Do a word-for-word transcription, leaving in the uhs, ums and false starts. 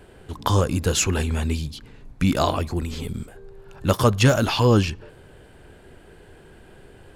القائد سليماني بأعينهم. لقد جاء الحاج